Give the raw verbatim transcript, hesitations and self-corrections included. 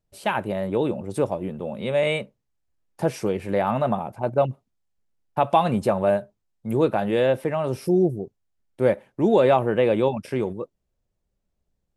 夏天游泳是最好的运动，因为它水是凉的嘛，它能它帮你降温，你就会感觉非常的舒服。对，如果要是这个游泳池有温，